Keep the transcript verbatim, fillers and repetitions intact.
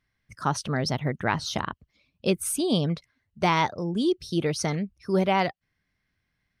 customers at her dress shop. It seemed that Lee Peterson, who had had